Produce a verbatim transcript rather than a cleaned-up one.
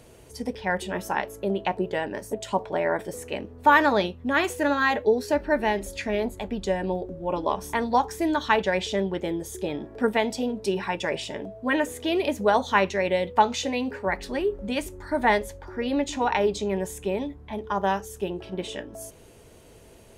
to the keratinocytes in the epidermis, the top layer of the skin. Finally, niacinamide also prevents transepidermal water loss and locks in the hydration within the skin, preventing dehydration. When the skin is well hydrated, functioning correctly, this prevents premature aging in the skin and other skin conditions.